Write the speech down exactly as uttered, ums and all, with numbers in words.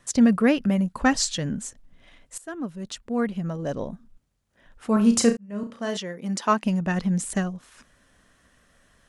asked him a great many questions, some of which bored him a little, for he took no pleasure in talking about himself.